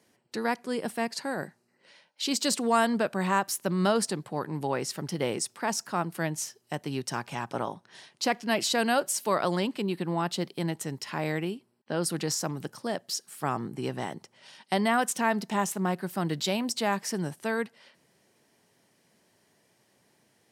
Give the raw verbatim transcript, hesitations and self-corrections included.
directly affects her. She's just one, but perhaps the most important voice from today's press conference at the Utah Capitol. Check tonight's show notes for a link, and you can watch it in its entirety. Those were just some of the clips from the event. And now it's time to pass the microphone to James Jackson the third.